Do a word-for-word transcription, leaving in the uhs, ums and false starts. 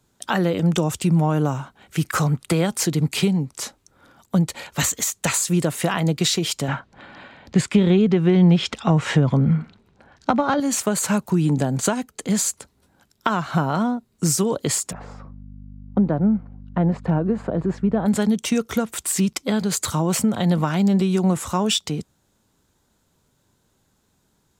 Alle im Dorf die Mäuler. Wie kommt der zu dem Kind? Und was ist das wieder für eine Geschichte? Das Gerede will nicht aufhören. Aber alles, was Hakuin dann sagt, ist: Aha, so ist das. Und dann, eines Tages, als es wieder an seine Tür klopft, sieht er, dass draußen eine weinende junge Frau steht.